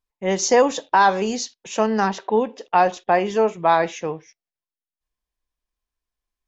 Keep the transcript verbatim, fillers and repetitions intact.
Els seus avis són nascuts als Països Baixos.